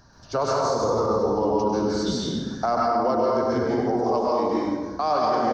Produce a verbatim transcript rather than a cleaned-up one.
just so that the world can see um, what the people of Gauteng are